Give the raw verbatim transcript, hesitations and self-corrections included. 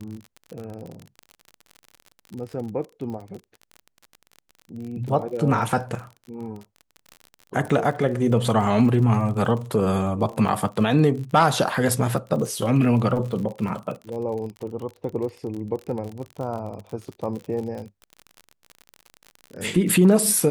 آه مثلا بط مع فتة، دي تبقى بط مع حاجة. فتة. مم. أكلة أكلة جديدة بصراحة، عمري ما جربت آه، بط مع فتة، مع إني بعشق حاجة اسمها فتة، بس عمري ما جربت البط مع الفتة. لا لو انت جربت تاكل بس البط مع الفتة هتحس بطعم تاني يعني. يعني في في ناس